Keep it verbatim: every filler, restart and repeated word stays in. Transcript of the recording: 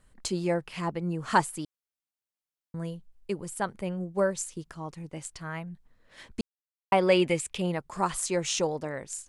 To your cabin, you hussy. It was something worse, he called her this time. I lay this cane across your shoulders.